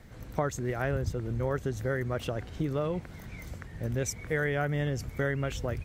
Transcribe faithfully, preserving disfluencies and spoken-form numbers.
parts of the island. So the north is very much like Hilo, and this area I'm in is very much like